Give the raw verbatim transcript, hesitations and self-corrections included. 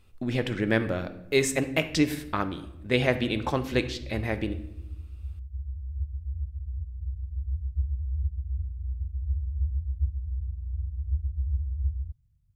we have to remember, is an active army. They have been in conflict and have been